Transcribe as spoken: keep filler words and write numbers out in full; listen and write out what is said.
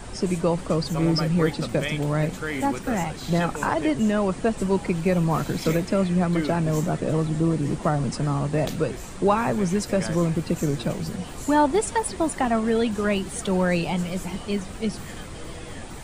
City Gulf Coast Blues and Heritage Festival, right? That's correct. Now, I didn't know a festival could get a marker, so that tells you how much I know about the eligibility requirements and all of that. But why was this festival in particular chosen? Well, this festival's got a really great story and is is is